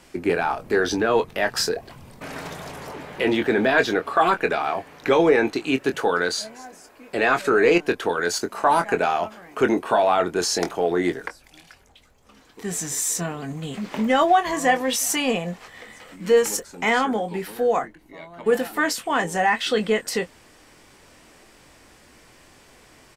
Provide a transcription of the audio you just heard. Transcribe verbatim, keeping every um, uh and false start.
to get out. There's no exit. And you can imagine a crocodile go in to eat the tortoise, and after it ate the tortoise, the crocodile couldn't crawl out of this sinkhole either. This is so neat. No one has ever seen this animal before. We're the first ones that actually get to